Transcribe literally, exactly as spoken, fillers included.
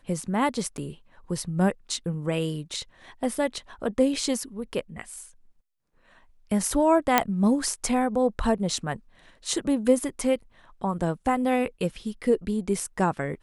His Majesty was much enraged at such audacious wickedness, and swore that most terrible punishment should be visited on the offender if he could be discovered.